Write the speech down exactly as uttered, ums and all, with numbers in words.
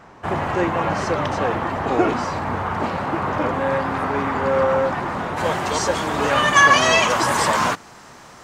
fifteen under seventeen boys, and then we were second in the under twenty-one.